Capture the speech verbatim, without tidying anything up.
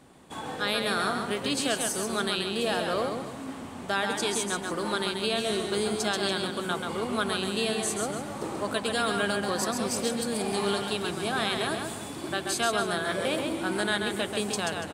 ఆయన బ్రిటిషర్స్ మన ఇండియాలో దాడి చేసినప్పుడు మన ఇండియాను విభజించాలి అనుకున్నప్పుడు మన ఇండియన్స్లో ఒకటిగా ఉండడం కోసం ముస్లిమ్స్ హిందువులకి మధ్య ఆయన రక్షాబంధన్ అంటే బంధనాన్ని కట్టించాడు.